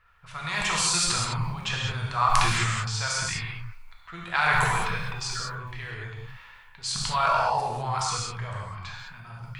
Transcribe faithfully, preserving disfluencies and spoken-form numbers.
The financial system, which had been adopted from necessity, proved adequate at this early period to supply all the wants of the government and of the